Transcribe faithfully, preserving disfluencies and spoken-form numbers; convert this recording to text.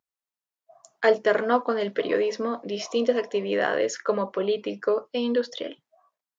Alternó con el periodismo distintas actividades como político e industrial.